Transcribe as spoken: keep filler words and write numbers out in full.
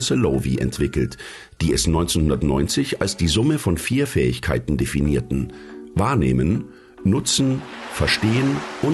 Salovey entwickelt, die es neunzehnhundertneunzig als die Summe von vier Fähigkeiten definierten: Wahrnehmen, Nutzen, Verstehen und